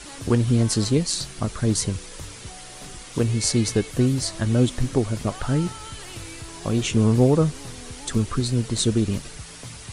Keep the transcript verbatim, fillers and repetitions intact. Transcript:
When he answers yes, I praise him. When he sees that these and those people have not paid, I issue an order to imprison the disobedient.